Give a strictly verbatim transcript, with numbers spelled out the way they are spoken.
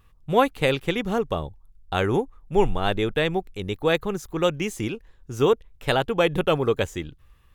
মই খেল খেলি ভাল পাওঁ আৰু মোৰ মা-দেউতাই মোক এনেকুৱা এখন স্কুলত দিছিল য'ত খেলাটো বাধ্যতামূলক আছিল